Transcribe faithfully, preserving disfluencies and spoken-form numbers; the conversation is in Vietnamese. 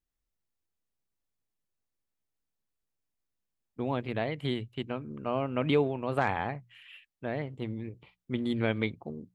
Đúng rồi, thì đấy thì thì nó nó nó điêu nó giả ấy. Đấy thì mình, mình nhìn vào mình cũng